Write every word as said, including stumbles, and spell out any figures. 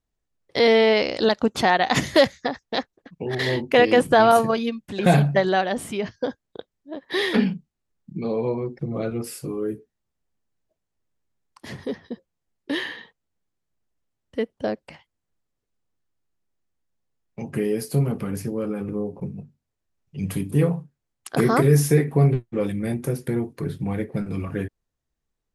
Eh, la cuchara. Ok, Creo que estaba dice. muy implícita en la oración. No, qué malo soy. Te toca. Ok, esto me parece igual algo como intuitivo. Que Ajá. crece cuando lo alimentas, pero pues muere cuando lo riegas.